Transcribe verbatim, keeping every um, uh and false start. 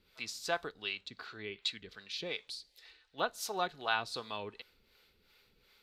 these separately to create two different shapes. Let's select lasso mode